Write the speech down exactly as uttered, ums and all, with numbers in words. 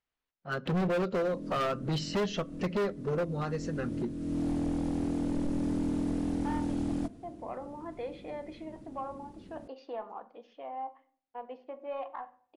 আহ, তুমি বলো তো, আহ, বিশ্বের সব থেকে বড় মহাদেশের নাম কি? আহ, বিশ্বের সবচেয়ে বড় মহাদেশ, আহ, বিশ্বের সবচেয়ে বড় মহাদেশ হলো এশিয়া মহাদেশ। আহ, আহ, বিশ্বের যে আটটি